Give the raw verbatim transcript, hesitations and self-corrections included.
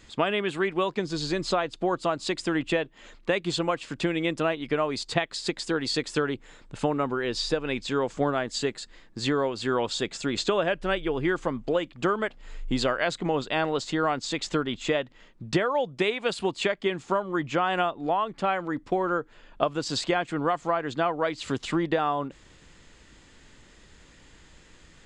So my name is Reed Wilkins. This is Inside Sports on six thirty C H E D. Thank you so much for tuning in tonight. You can always text six thirty, six thirty. The phone number is seven eight zero, four nine six, zero zero six three. Still ahead tonight, you'll hear from Blake Dermott. He's our Eskimos analyst here on six thirty C H E D. Daryl Davis will check in from Regina, longtime reporter of the Saskatchewan Roughriders, now writes for Three Down.